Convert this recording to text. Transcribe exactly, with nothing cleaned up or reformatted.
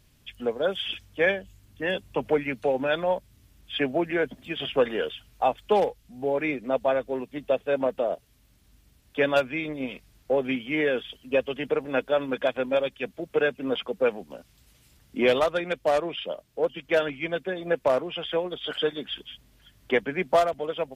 τις πλευρές και, και το πολυυπόμενο Συμβούλιο Εθνικής Ασφαλείας. Αυτό μπορεί να παρακολουθεί τα θέματα και να δίνει οδηγίες για το τι πρέπει να κάνουμε κάθε μέρα και πού πρέπει να σκοπεύουμε. Η Ελλάδα είναι παρούσα. Ό,τι και αν γίνεται είναι παρούσα σε όλες τις εξελίξεις. Και επειδή πάρα πολλές από